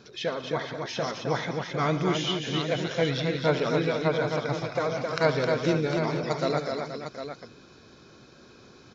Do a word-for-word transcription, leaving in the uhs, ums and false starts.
شعب واحد شعب واحد ما عندوش رئاسة خارجية خارج على خارج على الثقافة تاعنا خارج على الدين حتى علاقة